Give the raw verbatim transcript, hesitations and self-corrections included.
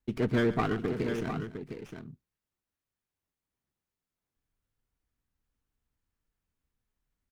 Speak of Harry Potter Vacation. Harry Potter Vacation.